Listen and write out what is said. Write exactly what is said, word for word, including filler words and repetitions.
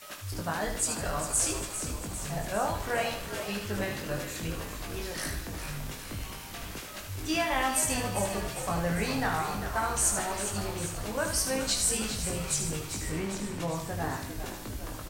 Der Welt die ganze Zeit. Ein Earl Grey mit einem Glöckchen. Tierärztin oder Ballerina, das wäre ihre Berufswunsch gewesen, wenn sie nicht gekündigt worden wäre.